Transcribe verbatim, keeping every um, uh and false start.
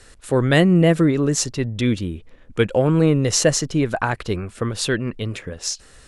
For men never elicited duty, but only necessity of acting from a certain interest.